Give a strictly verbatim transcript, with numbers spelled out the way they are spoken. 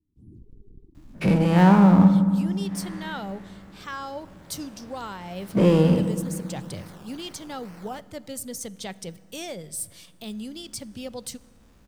Quería You need to know how to drive de, the business objective. You need to know what the business objective is, and you need to be able to